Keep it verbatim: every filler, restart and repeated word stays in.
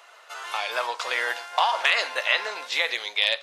Alright, level cleared. Oh man, the end of the G I didn't even get.